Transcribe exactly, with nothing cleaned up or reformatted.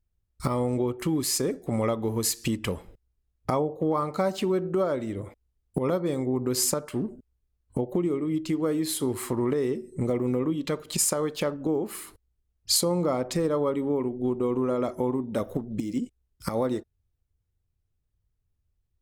awo ng'otuuse ku Mulago Hospital. Awo ku wankaaki w'eddwaliro olaba enguudo ssatu okuli oluyitibwa Yusuf Lule nga luno luyita ku kisaawe kya golf, so nga ate era waliwo oluguudo olulala oludda ku bbiri awali